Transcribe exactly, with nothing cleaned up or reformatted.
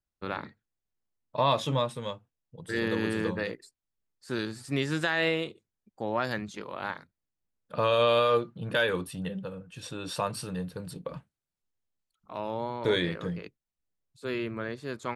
对啦，哦，是吗？是吗？我之前都不知道。对对对，是你是在国外很久啊？呃，应该有几年了，就是三四年这样子吧。哦，OK 对对，OK，所以马来西亚的状